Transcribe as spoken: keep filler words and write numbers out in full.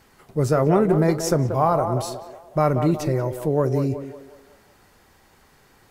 was I wanted to make some bottoms, bottom detail for the